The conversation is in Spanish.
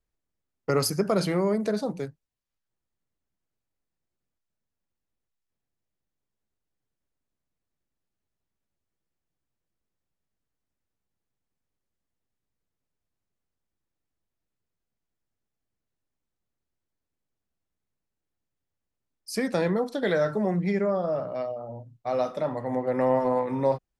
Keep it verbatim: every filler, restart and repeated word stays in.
Pero sí te pareció interesante. Sí, también me gusta que le da como un giro a, a- a la trama, como que no, no